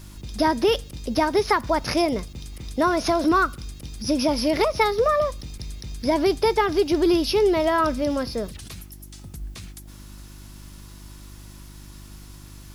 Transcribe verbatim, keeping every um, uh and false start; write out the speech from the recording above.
Regardez, regardez sa poitrine. Non mais sérieusement, vous exagérez sérieusement là? Vous avez peut-être enlevé Jubilation, mais là enlevez-moi ça.